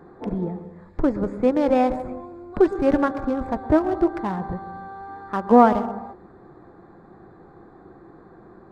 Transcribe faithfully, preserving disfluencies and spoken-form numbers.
Cria: pois você merece, por ser uma criança tão educada. Agora,